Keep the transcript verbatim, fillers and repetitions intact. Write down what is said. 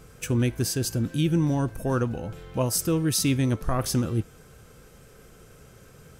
which will make the system even more portable while still receiving approximately